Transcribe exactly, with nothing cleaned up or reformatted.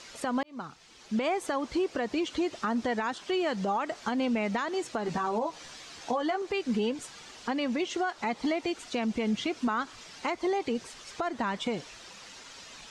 સમયમાં બે સૌથી પ્રતિષ્ઠિત આંતરરાષ્ટ્રીય દોડ અને મેદાની સ્પર્ધાઓ ઓલિમ્પિક ગેમ્સ અને વિશ્વ એથ્લેટિક્સ ચેમ્પિયનશિપમાં એથ્લેટિક્સ સ્પર્ધા છે.